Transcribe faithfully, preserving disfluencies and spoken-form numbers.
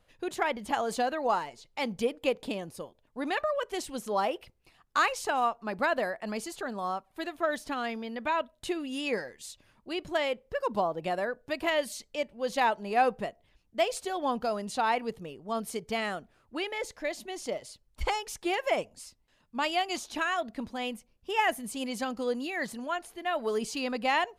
who tried to tell us otherwise and did get canceled. Remember what this was like? I saw my brother and my sister-in-law for the first time in about two years. We played pickleball together because it was out in the open. They still won't go inside with me, won't sit down. We miss Christmases, Thanksgivings. My youngest child complains he hasn't seen his uncle in years and wants to know, will he see him again?